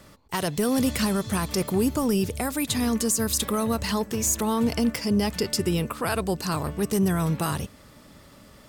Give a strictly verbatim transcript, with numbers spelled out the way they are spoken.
At Ability Chiropractic, we believe every child deserves to grow up healthy, strong, and connected to the incredible power within their own body.